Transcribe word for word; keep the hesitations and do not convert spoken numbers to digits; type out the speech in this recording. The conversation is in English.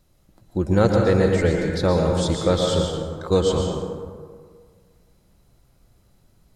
would not penetrate the town of Sikosso, Gozo.